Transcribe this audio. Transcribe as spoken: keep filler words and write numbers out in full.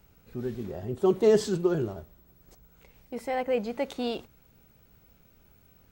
de guerra. Então tem esses dois lados. E o senhor acredita que